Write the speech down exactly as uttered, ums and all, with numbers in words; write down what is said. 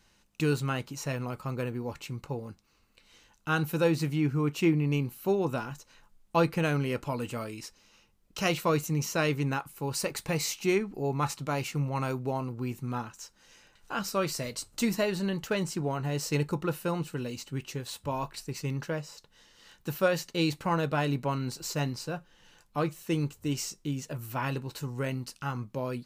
does make it sound like I'm going to be watching porn. And for those of you who are tuning in for that, I can only apologise. Cage Fighting is saving that for Sex Pest Stew or Masturbation one oh one with Matt. As I said, two thousand twenty-one has seen a couple of films released which have sparked this interest. The first is Prano Bailey Bond's Censor. I think this is available to rent and buy